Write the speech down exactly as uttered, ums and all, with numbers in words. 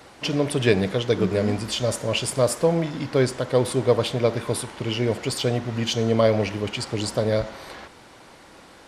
Czynną codziennie, każdego dnia między trzynastą a szesnastą i, i to jest taka usługa właśnie dla tych osób, które żyją w przestrzeni publicznej, nie mają możliwości skorzystania